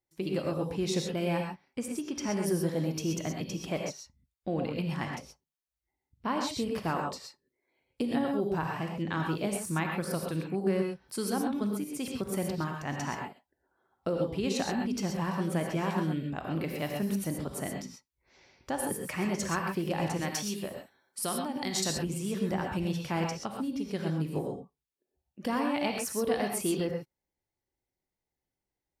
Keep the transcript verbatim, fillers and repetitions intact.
Für europäische Player ist digitale Souveränität ein Etikett, ohne Inhalt. Beispiel Cloud. In Europa halten A W S, Microsoft und Google zusammen rund siebzig Prozent Marktanteil. Europäische Anbieter fahren seit Jahren bei ungefähr fünfzehn Prozent. Das ist keine tragfähige Alternative, sondern eine stabilisierende Abhängigkeit auf niedrigerem Niveau. Gaia X wurde als Hebel